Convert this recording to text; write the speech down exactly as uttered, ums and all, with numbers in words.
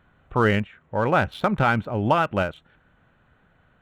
per inch or less, sometimes a lot less.